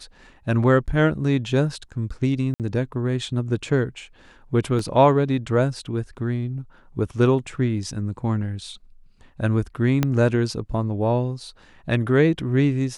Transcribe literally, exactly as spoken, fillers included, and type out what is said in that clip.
and were apparently just completing the decoration of the church, which was already dressed with green, with little trees in the corners, and with green letters upon the walls, and great wreaths